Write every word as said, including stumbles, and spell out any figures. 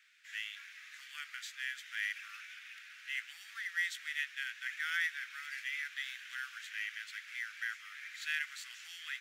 the Columbus newspaper. The only reason we didn't do it, the guy that wrote it, Andy, whatever his name is, I can't remember, said it was the Holy